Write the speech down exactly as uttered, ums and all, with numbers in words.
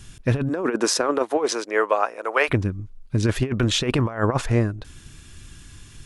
It had noted the sound of voices nearby and awakened him, as if he had been shaken by a rough hand.